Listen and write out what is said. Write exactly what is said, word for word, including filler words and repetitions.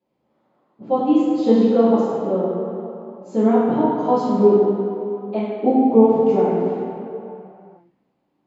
Fortis Surgical Hospital, Serapong Course Road and Woodgrove Drive